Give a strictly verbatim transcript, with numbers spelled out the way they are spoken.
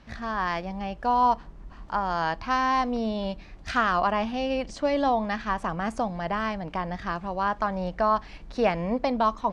ค่ะยังไงก็เอ่อถ้ามีข่าวอะไรให้ช่วยลงนะคะสามารถส่งมาได้เหมือนกันนะคะเพราะว่าตอนนี้ก็เขียนเป็นบล็อกของ